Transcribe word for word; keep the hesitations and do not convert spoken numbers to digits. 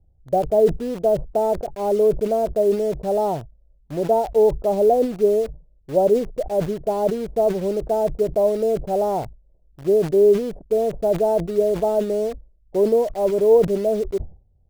डकैती दस्ताक आलोचना कयने छलाह, मुदा ओ कहलनि जे वरिष्ठ अधिकारी सब हुनका चेतौने छलाह जे डेविस केँ सजा दियबामे कोनो अवरोध नहि